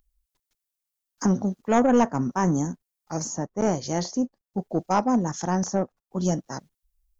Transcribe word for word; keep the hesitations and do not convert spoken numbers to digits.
En concloure la campanya, el Setè Exèrcit ocupava la França Oriental.